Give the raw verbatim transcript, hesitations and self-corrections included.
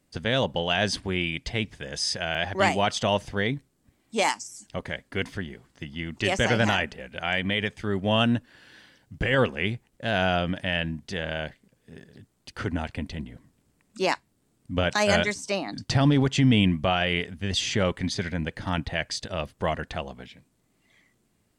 It's available as we tape this. Uh, have right. you watched all three? Yes. Okay, good for you. You did yes, better I than have. I did. I made it through one barely um, and uh, could not continue. Yeah. But I uh, understand. Tell me what you mean by this show considered in the context of broader television.